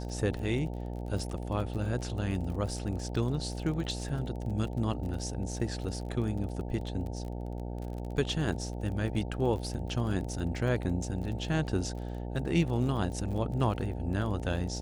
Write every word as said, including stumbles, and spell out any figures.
said he, as the five lads lay in the rustling stillness through which sounded the monotonous and ceaseless cooing of the pigeons. Perchance there may be dwarfs and giants and dragons and enchanters and evil knights and what not even nowadays.